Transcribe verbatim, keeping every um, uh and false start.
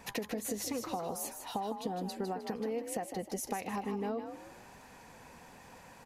After persistent calls, Hall Jones reluctantly accepted despite having no